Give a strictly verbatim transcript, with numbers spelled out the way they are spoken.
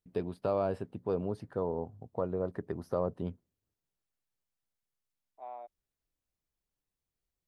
¿Te gustaba ese tipo de música o, o cuál era el que te gustaba a ti?